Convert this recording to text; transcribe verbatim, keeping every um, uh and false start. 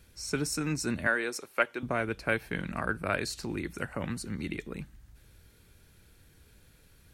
Citizens in areas affected by the typhoon are advised to leave their homes immediately.